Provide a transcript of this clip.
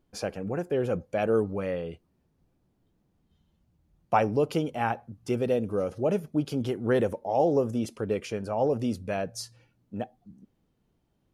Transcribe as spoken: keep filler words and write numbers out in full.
a second, what if there's a better way by looking at dividend growth? What if we can get rid of all of these predictions, all of these bets,